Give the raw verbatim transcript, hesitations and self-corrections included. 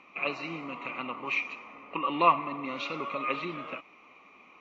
عزيمة على الرشد. قل اللهم إني أسألك العزيمة